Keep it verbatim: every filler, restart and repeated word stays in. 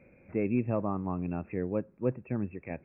Dave, you've held on long enough here. What what determines your captain?